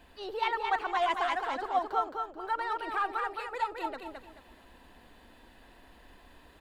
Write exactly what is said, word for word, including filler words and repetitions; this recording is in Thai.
อีเหี้ยแล้วมึงมาทำไมอาสาสองชั่วโมงครึ่งมึงก็ไม่ต้องกินข้าวข้าวไม่ต้องกินแต่